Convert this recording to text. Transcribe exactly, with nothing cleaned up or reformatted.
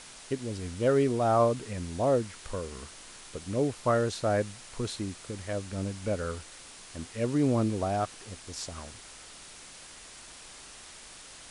It was a very loud and large purr, but no fireside pussy could have done it better, and everyone laughed at the sound.